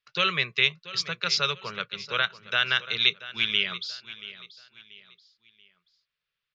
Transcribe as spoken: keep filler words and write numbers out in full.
Actualmente está casado con la pintora Dana L. Williams.